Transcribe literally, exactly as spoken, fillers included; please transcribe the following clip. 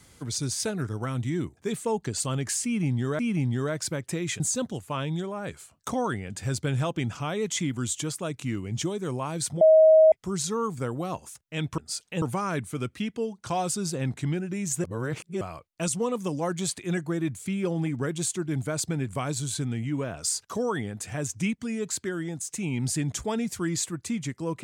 Services centered around you. They focus on exceeding your, exceeding your expectations, simplifying your life. Corient has been helping high achievers just like you enjoy their lives more, preserve their wealth, and, and provide for the people, causes, and communities that we're about. As one of the largest integrated fee-only registered investment advisors in the U S, Corient has deeply experienced teams in twenty-three strategic locations.